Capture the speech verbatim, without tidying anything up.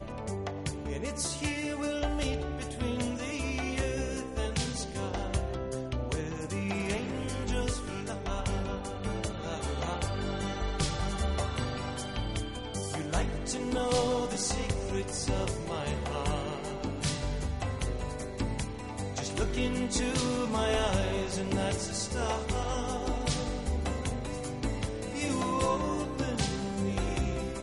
And it's here we'll meet between the earth and the sky, where the angels fly. You like to know the secrets of my heart, just look into my eyes and that's a start. You open